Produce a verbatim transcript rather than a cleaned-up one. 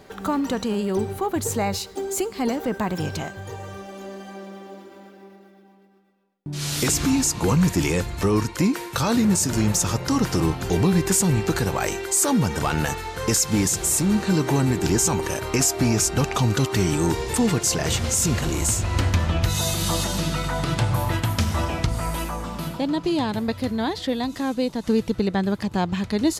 dot com dot a u forward slash Sinhala web අඩවියට. S B S ගුවන්විදුලිය ප්‍රවෘත්ති කාලීන සිදුවීම් සහ තොරතුරු ඔබ වෙත සමීප කරවයි. සම්බන්ධ වන්න S B S සිංහල ගුවන්විදුලිය සමග S B S dot com dot a u forward slash sinhalese. දැන් අපි ආරම්භ කරනවා ශ්‍රී ලංකාවේ තතු විත්ති පිළිබඳව කතා බහ කරන